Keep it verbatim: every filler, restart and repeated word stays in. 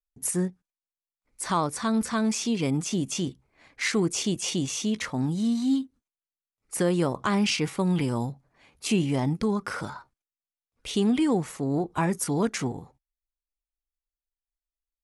滋，草苍苍兮人寂寂，树萋萋兮虫依依。则有安时风流，聚源多可。凭六福而佐主。